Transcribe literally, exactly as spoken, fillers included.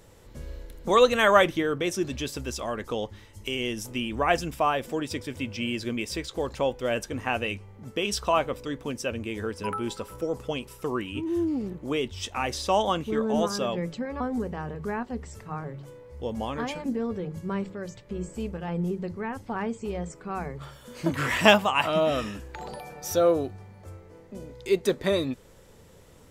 What we're looking at right here, basically the gist of this article, is the Ryzen five forty-six fifty G is going to be a six core, twelve thread. It's going to have a base clock of three point seven gigahertz and a boost of four point three, Ooh. which I saw on here Will also. Monitor turn on without a graphics card. Well, monitor. I am building my first P C, but I need the Graph I C S card. Graph I. Um, so it depends.